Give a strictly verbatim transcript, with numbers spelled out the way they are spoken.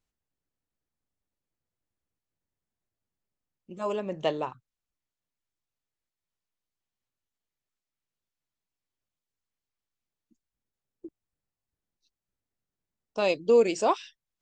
دولة متدلعة. طيب دوري صح؟